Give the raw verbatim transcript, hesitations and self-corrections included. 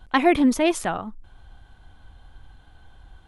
I heard him say so.